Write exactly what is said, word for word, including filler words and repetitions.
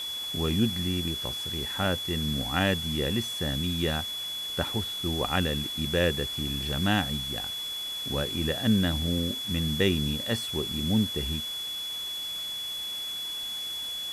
ويدلي بتصريحات معادية للسامية تحث على الإبادة الجماعية، وإلى أنه من بين أسوأ منتهك